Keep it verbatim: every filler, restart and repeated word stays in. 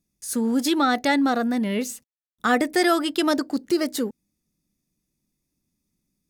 സൂചി മാറ്റാൻ മറന്ന നഴ്സ് അടുത്ത രോഗിക്കും അത് കുത്തിവെച്ചു.